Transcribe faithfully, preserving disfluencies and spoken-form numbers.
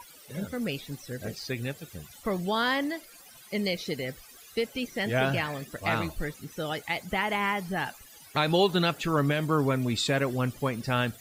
yeah. information service. That's significant. For one initiative, fifty cents yeah. a gallon for wow. every person. So I, I, that adds up. I'm old enough to remember when we said at one point in time,